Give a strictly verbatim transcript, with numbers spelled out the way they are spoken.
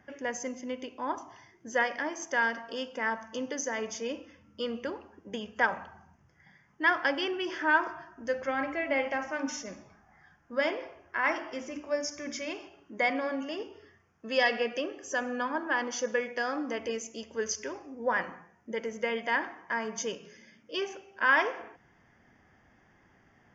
plus infinity of xi I star a cap into xi j into d tau. Now again we have the Kronecker delta function. When I is equals to j, then only we are getting some non-vanishable term that is equals to one, that is delta ij. If I